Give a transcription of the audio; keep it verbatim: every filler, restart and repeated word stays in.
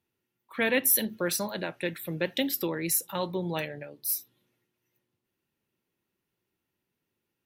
Credits and personnel adapted from "Bedtime Stories" album liner notes.